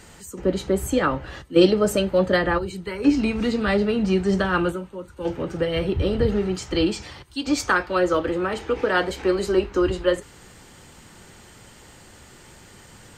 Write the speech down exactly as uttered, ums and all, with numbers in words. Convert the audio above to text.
super especial. Nele você encontrará os dez livros mais vendidos da Amazon ponto com ponto br em dois mil e vinte e três, que destacam as obras mais procuradas pelos leitores brasileiros.